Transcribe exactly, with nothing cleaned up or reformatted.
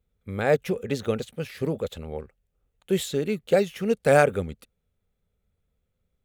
Match چُھ أڈِس گٲنٹس منٛز شروع گژھن وول۔ تُہۍ سٲری کیٛازِ چھِو نہٕ تیار گٔمٕتۍ؟